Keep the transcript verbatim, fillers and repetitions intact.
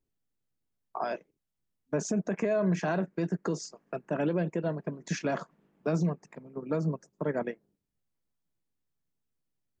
ع- بس انت كده مش عارف بقيه القصه، فانت غالبا كده ما كملتش الاخر. لازم تكمله، لازم تتفرج عليه.